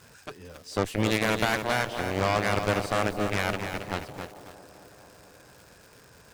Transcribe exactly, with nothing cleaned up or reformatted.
Yeah. Social media got a backlash, and we all got a better Sonic movie out of it.